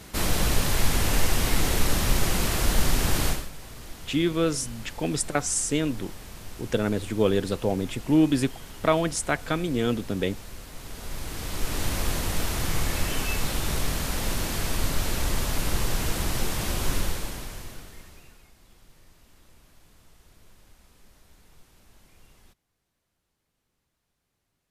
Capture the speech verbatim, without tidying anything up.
De como está sendo o treinamento de goleiros atualmente em clubes e para onde está caminhando também.